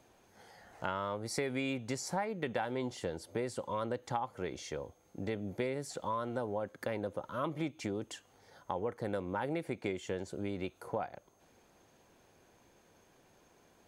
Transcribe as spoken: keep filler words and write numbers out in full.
Uh, we say we decide the dimensions based on the torque ratio, based on the what kind of amplitude or what kind of magnifications we require.